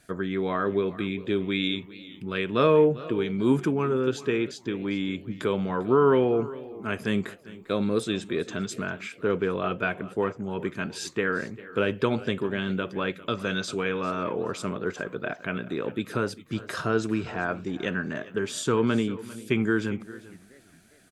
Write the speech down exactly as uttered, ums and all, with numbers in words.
wherever you are will be, do we lay low? Do we move to one of those states? Do we go more rural? I think it'll mostly just be a tennis match. There'll be a lot of back and forth, and we'll all be kind of staring. But I don't think we're going to end up like a Venezuela or some other type of that kind of deal, because because we have the internet. There's so many fingers and